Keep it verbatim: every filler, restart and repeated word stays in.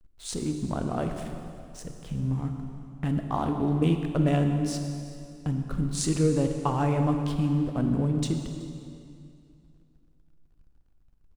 "Save my life," said King Mark, "and I will make amends, and consider that I am a king anointed."